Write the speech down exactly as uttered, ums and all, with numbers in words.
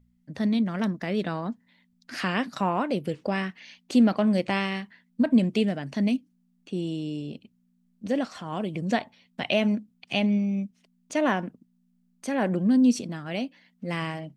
Bản thân ấy nó là một cái gì đó khá khó để vượt qua. Khi mà con người ta mất niềm tin vào bản thân ấy, thì rất là khó để đứng dậy. Và em em chắc là chắc là đúng là như chị nói đấy, là